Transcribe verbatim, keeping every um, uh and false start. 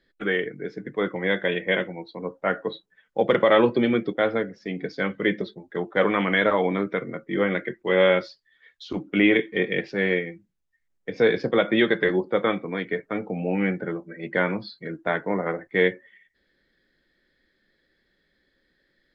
de, de ese tipo de comida callejera como son los tacos, o prepararlos tú mismo en tu casa sin que sean fritos, como que buscar una manera o una alternativa en la que puedas suplir eh, ese, ese, ese platillo que te gusta tanto, ¿no? Y que es tan común entre los mexicanos, el taco, la verdad es que